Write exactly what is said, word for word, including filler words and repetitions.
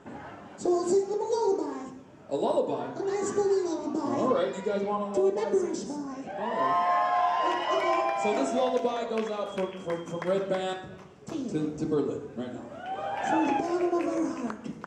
So I'll sing them a lullaby. A lullaby? A nice little lullaby. All right, you guys want a lullaby? To remembrance by. All right. Okay. So this lullaby goes out from, from, from Red Band to, to Berlin right now. From the bottom of our heart.